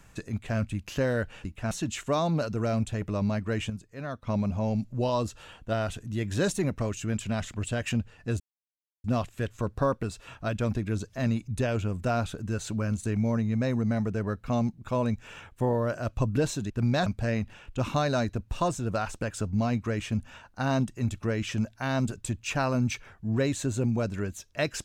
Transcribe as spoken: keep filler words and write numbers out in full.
in County Clare. The message from the Roundtable on Migrations in Our Common Home was that the existing approach to international protection is not fit for purpose. I don't think there's any doubt of that this Wednesday morning. You may remember they were com- calling for a publicity, the campaign, to highlight the positive aspects of migration and integration and to challenge racism, whether it's ex